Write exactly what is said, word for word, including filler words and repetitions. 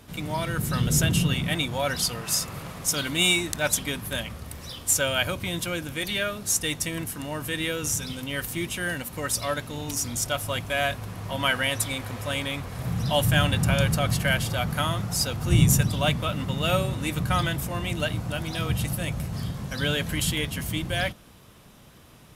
Water from essentially any water source. So to me, that's a good thing. So I hope you enjoyed the video. Stay tuned for more videos in the near future, and of course articles and stuff like that. All my ranting and complaining, all found at Tyler Talks Trash dot com. So please hit the like button below, leave a comment for me, let, let me know what you think. I really appreciate your feedback.